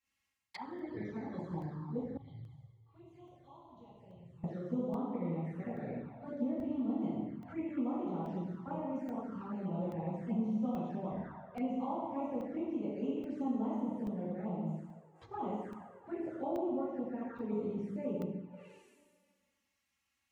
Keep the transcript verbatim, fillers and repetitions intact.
Plus, Quince only works with factories that you save